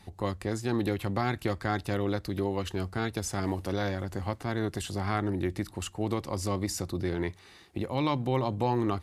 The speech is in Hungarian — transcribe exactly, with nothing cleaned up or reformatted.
okkal kezdjem. Ugye, hogyha bárki a kártyáról le tudja olvasni a kártyaszámot, a lejárati határidőt és az a háromnegyedéves titkos kódot, azzal vissza tud élni. Ugye alapból a banknak